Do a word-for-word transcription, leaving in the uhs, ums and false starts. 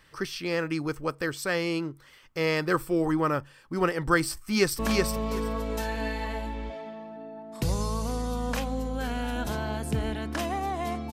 Christianity with what they're saying, and therefore we want to we want to embrace theist theist. theist.